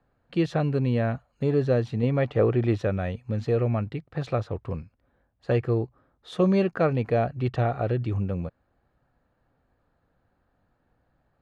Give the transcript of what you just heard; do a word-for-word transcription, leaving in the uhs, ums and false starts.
कि चांदनीआ नैरोजा जिनै मायथाइयाव रिलीज जानाय मोनसे रमान्टिक फेस्ला सावथुन, जायखौ समीर कार्णिकआ दिथा आरो दिहुनदोंमोन।